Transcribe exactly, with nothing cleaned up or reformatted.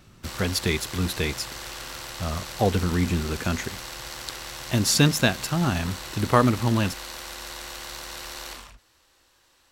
red states, blue states, uh, all different regions of the country. And since that time, the Department of Homeland